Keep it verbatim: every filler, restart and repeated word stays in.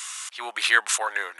He will be here before noon.